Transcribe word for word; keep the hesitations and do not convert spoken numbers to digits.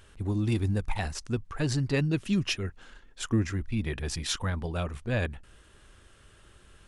He will live in the past, the present, and the future, Scrooge repeated as he scrambled out of bed.